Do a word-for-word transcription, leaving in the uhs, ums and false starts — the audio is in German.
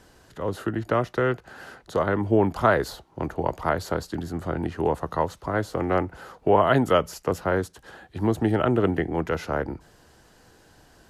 ausführlich darstellt, zu einem hohen Preis. Und hoher Preis heißt in diesem Fall nicht hoher Verkaufspreis, sondern hoher Einsatz. Das heißt, ich muss mich in anderen Dingen unterscheiden.